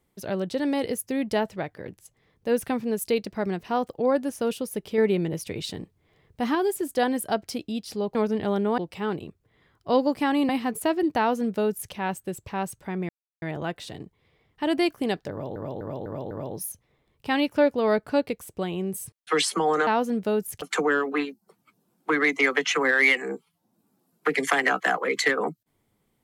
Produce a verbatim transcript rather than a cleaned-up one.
are legitimate is through death records. Those come from the State Department of Health or the Social Security Administration. But how this is done is up to each local Northern Illinois county. Ogle County had seven thousand votes cast this past primary election. How did they clean up their roll, roll, roll, roll, rolls? County Clerk Laura Cook explains. We're small enough thousand votes to where we we read the obituary and we can find out that way too.